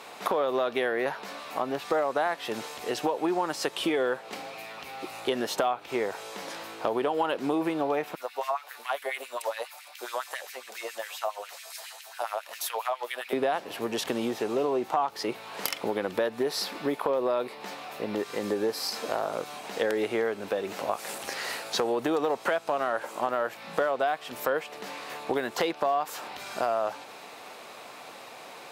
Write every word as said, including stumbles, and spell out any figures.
coil lug area on this barreled action is what we want to secure in the stock here. Uh, we don't want it moving away from the block, migrating away. We want that thing to be in there solid. Uh, and so how we're going to do that is we're just going to use a little epoxy, and we're going to bed this recoil lug into, into this uh, area here in the bedding block. So we'll do a little prep on our, on our barreled action first. We're going to tape off uh,